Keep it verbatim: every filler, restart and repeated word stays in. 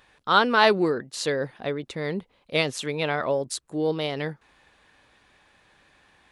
"On my word, sir," I returned, answering in our old school manner.